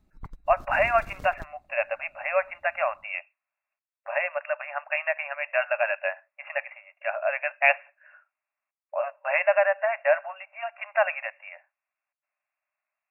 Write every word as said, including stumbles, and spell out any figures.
और भय और चिंता से मुक्त रहता है। भाई भय और चिंता क्या होती है? भय मतलब भाई हम कहीं ना कहीं हमें डर लगा रहता है किसी ना किसी चीज का, और अगर ऐस और भय लगा रहता है, डर बोल लीजिए, और चिंता लगी रहती है।